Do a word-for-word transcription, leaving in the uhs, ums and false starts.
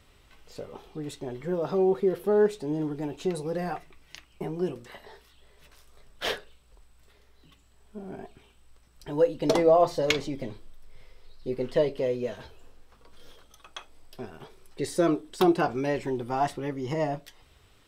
So we're just going to drill a hole here first, and then we're going to chisel it out in a little bit. All right. And what you can do also is you can you can take a uh, uh, just some some type of measuring device, whatever you have,